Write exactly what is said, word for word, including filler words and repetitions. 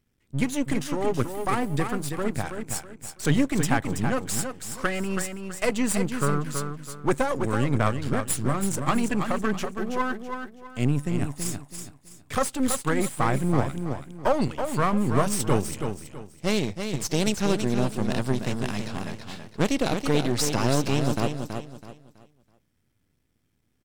gives you control with five different spray patterns, so you can tackle nooks, crannies, edges, and curves without worrying about drips, runs, uneven coverage, or anything else. Custom Spray five in one, only from Rust-Oleum. Hey, it's Danny Pellegrino from Everything Iconic. Ready to upgrade your style game without...